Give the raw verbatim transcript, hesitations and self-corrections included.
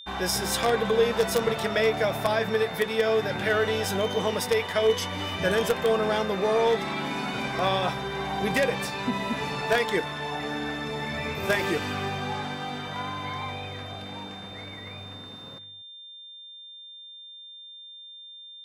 This is hard to believe that somebody can make a five-minute video that parodies an Oklahoma State coach that ends up going around the world. Uh, we did it. Thank you. Thank you.